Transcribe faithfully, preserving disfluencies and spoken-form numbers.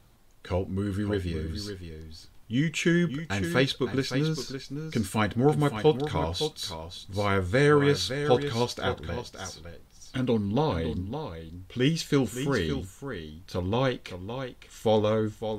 Cult Movie Cult Reviews. Movie Reviews. YouTube, YouTube and Facebook, and listeners, Facebook listeners can find more of my podcasts, of my podcasts via various, via various podcast, podcast outlets. outlets. And online, and online please, feel, please free feel free to like, to like follow, follow